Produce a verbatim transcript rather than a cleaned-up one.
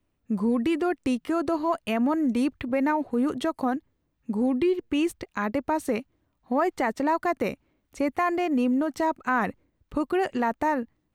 ᱜᱷᱩᱨᱰᱤ ᱫᱚ ᱴᱤᱠᱟᱹᱣ ᱫᱚᱦᱚ ᱮᱢᱚᱱ ᱞᱤᱯᱷᱴ ᱵᱮᱱᱟᱣ ᱦᱩᱭᱩᱜ ᱡᱚᱠᱷᱚᱱ ᱜᱷᱩᱨᱰᱤᱨ ᱯᱤᱥᱴ ᱟᱰᱮᱯᱟᱥᱮ ᱦᱚᱭ ᱪᱟᱪᱟᱞᱟᱣ ᱠᱟᱛᱮ ᱪᱮᱛᱟᱱ ᱨᱮ ᱱᱤᱢᱱᱚᱪᱟᱯ ᱟᱨ ᱯᱷᱟᱹᱠᱲᱟᱹᱜ ᱞᱟᱛᱟᱨ